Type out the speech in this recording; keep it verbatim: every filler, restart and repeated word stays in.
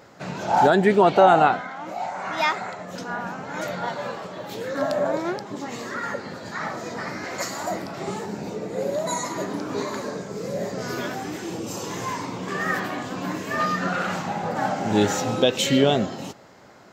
연중이 어떤 하나? 야. This battery one.